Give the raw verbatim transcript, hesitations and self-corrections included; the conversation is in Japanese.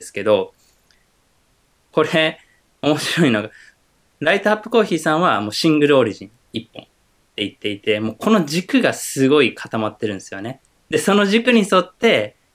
ですけど、これ面白いのが、ライトアップコーヒーさんはもうシングルオリジンいっぽんって言っていて、もうこの軸がすごい固まってるんですよね。で、その軸に沿って